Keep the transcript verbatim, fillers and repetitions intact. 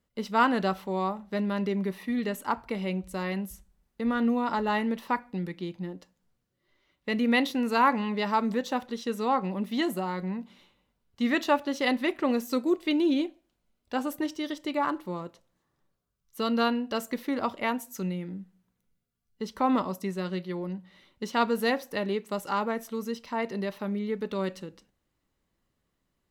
Ich warne davor, wenn man dem Gefühl des Abgehängtseins immer nur allein mit Fakten begegnet. Wenn die Menschen sagen, wir haben wirtschaftliche Sorgen und wir sagen, die wirtschaftliche Entwicklung ist so gut wie nie, das ist nicht die richtige Antwort, sondern das Gefühl auch ernst zu nehmen. Ich komme aus dieser Region. Ich habe selbst erlebt, was Arbeitslosigkeit in der Familie bedeutet.